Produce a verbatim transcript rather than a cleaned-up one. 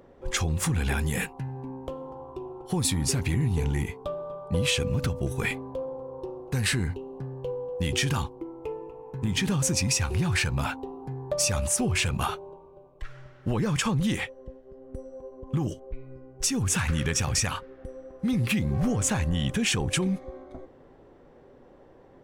重复了两年。或许在别人眼里，你什么都不会，但是你知道，你知道自己想要什么，想做什么。我要创业，路就在你的脚下，命运握在你的手中。